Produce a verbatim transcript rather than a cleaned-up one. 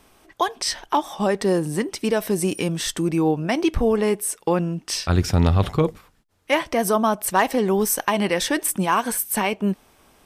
Und auch heute sind wieder für Sie im Studio Mandy Politz und Alexander Hartkopf. Ja, der Sommer zweifellos eine der schönsten Jahreszeiten.